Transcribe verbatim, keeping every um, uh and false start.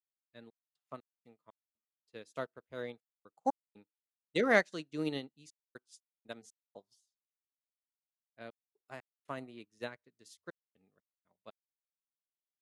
and Funimation to start preparing for recording, they were actually doing an esports themselves. Uh, I have to find the exact description right now, but